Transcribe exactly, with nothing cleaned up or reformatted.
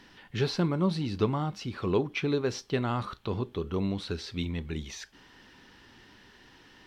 že se mnozí z domácích loučili ve stěnách tohoto domu se svými blízky.